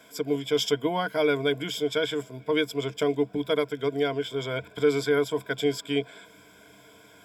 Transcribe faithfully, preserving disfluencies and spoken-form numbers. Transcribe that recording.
chcę mówić o szczegółach, ale w najbliższym czasie, powiedzmy, że w ciągu półtora tygodnia, myślę, że prezes Jarosław Kaczyński